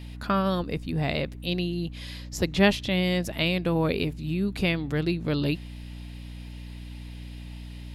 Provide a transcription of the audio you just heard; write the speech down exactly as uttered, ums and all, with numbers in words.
Come if you have any suggestions, and or if you can really relate